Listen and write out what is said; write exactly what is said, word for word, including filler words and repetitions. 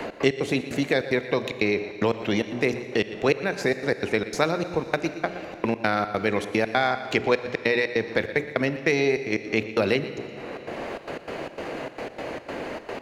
Esto significa, ¿cierto?, que los estudiantes eh, pueden acceder desde la sala de informática con una velocidad que puede tener eh, perfectamente eh, equivalente